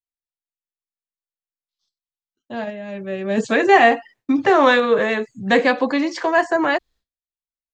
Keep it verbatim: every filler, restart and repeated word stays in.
Ai, ai, velho. Mas pois é. Então, eu, é, daqui a pouco a gente conversa mais.